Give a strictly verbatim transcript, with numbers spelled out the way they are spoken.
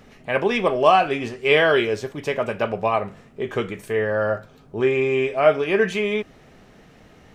And I believe in a lot of these areas, if we take out that double bottom, it could get fairly ugly. Energy.